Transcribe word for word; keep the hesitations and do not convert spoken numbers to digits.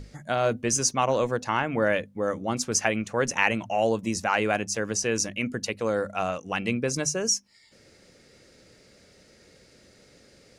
uh, business model over time where it, where it once was heading towards adding all of these value-added services, and in particular, uh, lending businesses.